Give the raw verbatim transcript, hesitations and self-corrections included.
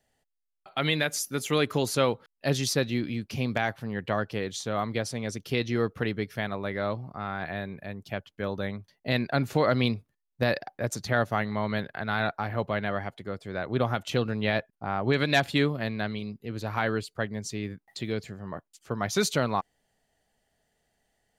I mean, that's that's really cool. So as you said, you you came back from your dark age. So I'm guessing as a kid, you were a pretty big fan of Lego uh, and and kept building. And unfor- I mean, that that's a terrifying moment. And I, I hope I never have to go through that. We don't have children yet. Uh, we have a nephew. And I mean, it was a high risk pregnancy to go through for my, for my sister-in-law.